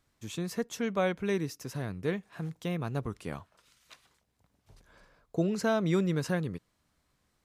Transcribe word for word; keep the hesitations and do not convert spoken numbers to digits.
주신 새 출발 플레이리스트 사연들 함께 만나볼게요. 공삼이오님의 사연입니다.